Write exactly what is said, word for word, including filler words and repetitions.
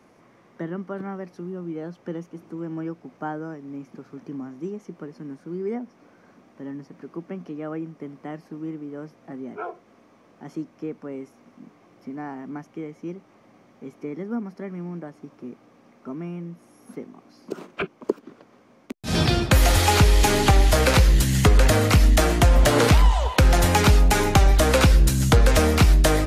Perdón por no haber subido videos, pero es que estuve muy ocupado en estos últimos días y por eso no subí videos. Pero no se preocupen que ya voy a intentar subir videos a diario. Así que pues, sin nada más que decir, este, les voy a mostrar mi mundo, así que comencemos.